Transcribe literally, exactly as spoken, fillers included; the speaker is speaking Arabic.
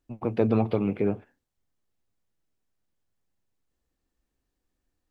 ممكن تقدم اكتر من كده.